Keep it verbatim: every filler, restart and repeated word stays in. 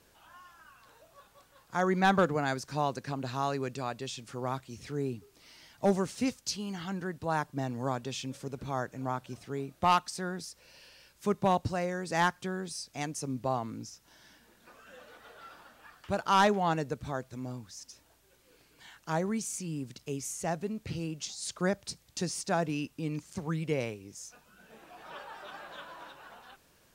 I remembered when I was called to come to Hollywood to audition for Rocky three. Over fifteen hundred black men were auditioned for the part in Rocky three. Boxers, football players, actors, and some bums. But I wanted the part the most. I received a seven-page script to study in three days.